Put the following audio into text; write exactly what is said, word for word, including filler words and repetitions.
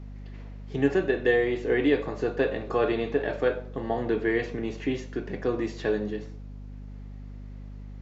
he noted that there is already A concerted and coordinated effort among the various ministries to tackle these challenges